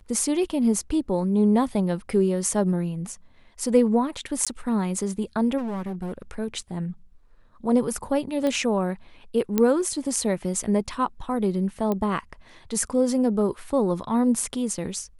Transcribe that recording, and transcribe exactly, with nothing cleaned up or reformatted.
The Sudik and his people knew nothing of Kuyo's submarines, so they watched with surprise as the underwater boat approached them. When it was quite near the shore, it rose to the surface and the top parted and fell back, disclosing a boat full of armed skeezers.